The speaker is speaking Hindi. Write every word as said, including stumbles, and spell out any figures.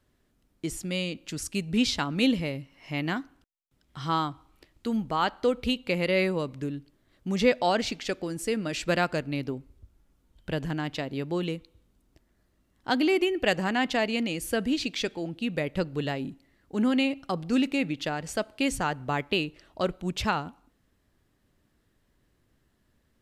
इसमें चुस्कित भी शामिल है, है ना? हाँ, तुम बात तो ठीक कह रहे हो अब्दुल। मुझे और शिक्षकों से मशवरा करने दो, प्रधानाचार्य बोले। अगले दिन प्रधानाचार्य ने सभी शिक्षकों की बैठक बुलाई। उन्होंने अब्दुल के विचार सबके साथ बांटे और पूछा,